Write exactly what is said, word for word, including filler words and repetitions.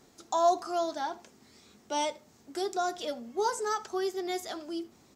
all curled up, but good luck, it was not poisonous, and we